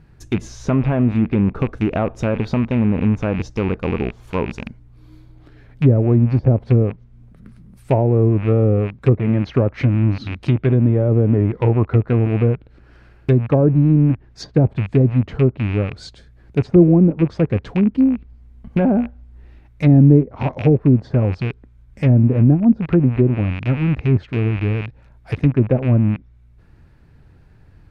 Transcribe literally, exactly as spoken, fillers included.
it's sometimes you can cook the outside of something and the inside is still like a little frozen. Yeah, well, you just have to follow the cooking instructions, keep it in the oven, maybe overcook a little bit. The Gardein stuffed veggie turkey roast. That's the one that looks like a Twinkie. Nah. And they Whole Foods sells it. And and that one's a pretty good one. That one tastes really good. I think that that one